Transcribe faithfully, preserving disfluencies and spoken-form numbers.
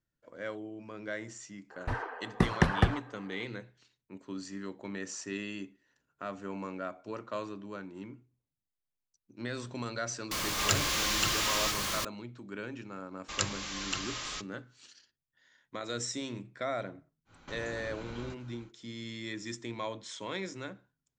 É o mangá em si, cara. Ele tem um anime também, né? Inclusive, eu comecei a ver o mangá por causa do anime. Mesmo com o mangá sendo feito antes, o anime deu uma alavancada muito grande na, na fama de Jujutsu, né? Mas assim, cara, é um mundo em que existem maldições, né?